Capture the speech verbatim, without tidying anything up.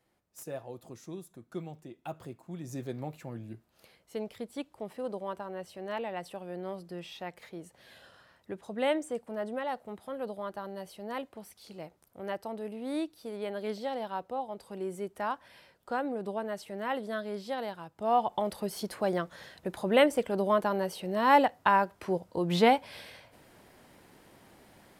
sert à autre chose que commenter après coup les événements qui ont eu lieu. C'est une critique qu'on fait au droit international à la survenance de chaque crise. Le problème, c'est qu'on a du mal à comprendre le droit international pour ce qu'il est. On attend de lui qu'il vienne régir les rapports entre les États, comme le droit national vient régir les rapports entre citoyens. Le problème, c'est que le droit international a pour objet